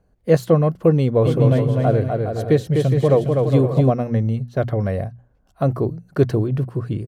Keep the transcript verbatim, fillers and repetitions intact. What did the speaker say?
एस्ट्र'नटफोरनि बावसोमनाय आरो स्पेस मिशनफोराव जिउ खोमानांनायनि जाथावनाया आंखौ गोथौवै दुखु होयो।